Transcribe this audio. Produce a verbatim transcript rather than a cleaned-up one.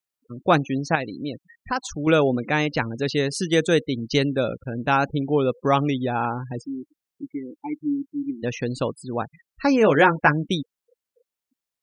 冠军赛里面，他除了我们刚才讲的这些世界最顶尖的，可能大家听过的 Brownlee 啊，还是一些 I T U 知名的选手之外，他也有让当地